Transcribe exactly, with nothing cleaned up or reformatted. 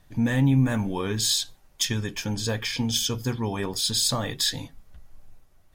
Many memoirs to the Transactions of the Royal Society.